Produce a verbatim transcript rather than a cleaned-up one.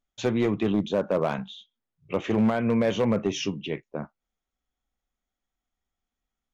s'havia utilitzat abans, refilmant només el mateix subjecte.